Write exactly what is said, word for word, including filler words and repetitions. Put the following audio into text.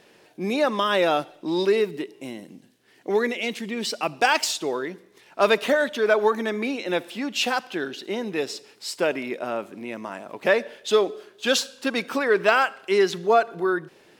Nehemiah lived in. And we're going to introduce a backstory of a character that we're going to meet in a few chapters in this study of Nehemiah, okay? So just to be clear, that is what we're